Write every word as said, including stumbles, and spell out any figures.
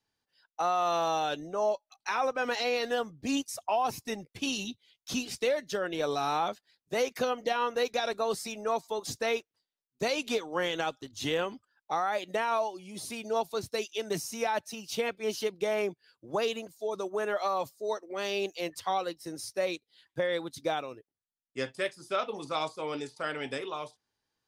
Uh, no, Alabama A and M beats Austin Peay, keeps their journey alive. They come down. They got to go see Norfolk State. They get ran out the gym. All right, now you see Norfolk State in the C I T championship game, waiting for the winner of Fort Wayne and Tarleton State. Perry, what you got on it? Yeah, Texas Southern was also in this tournament. They lost